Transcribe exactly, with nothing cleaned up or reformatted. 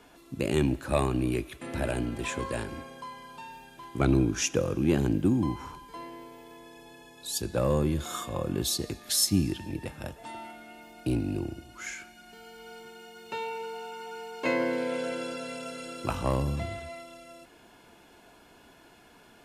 به امکان یک پرنده شدن و نوشداروی اندوه صدای خالص اکسیر می‌دهد این نوش. و حال